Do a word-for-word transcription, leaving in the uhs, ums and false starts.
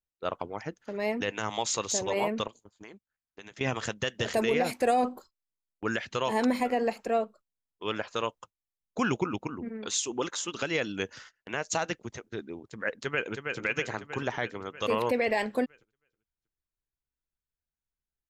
ده رقم واحد. تمام. لانها موصل الصدمات. ده تمام. رقم اثنين. لان فيها مخدات طب داخليه. والاحتراق؟ والاحتراق. اهم حاجة الاحتراق. والاحتراق كله كله كله مم. السوق، بقول لك السوق غاليه ال- انها تساعدك وتبعدك عن كل حاجه من ت- الضررات. تبعد عن كل